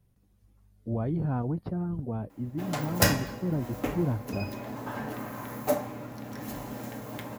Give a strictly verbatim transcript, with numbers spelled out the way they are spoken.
uwayihawe cyangwa izindi mpamvu zishobora guturaka